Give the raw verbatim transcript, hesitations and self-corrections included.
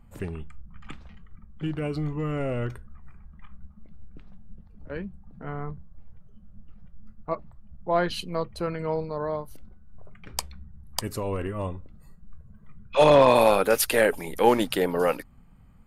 thingy. It doesn't work. Okay. Uh, uh, why is it not turning on or off? It's already on. Oh, that scared me. Oni came around.